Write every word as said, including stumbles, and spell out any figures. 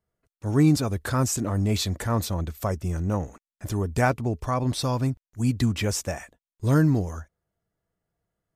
Marines are the constant our nation counts on to fight the unknown. And through adaptable problem solving, we do just that. Learn more.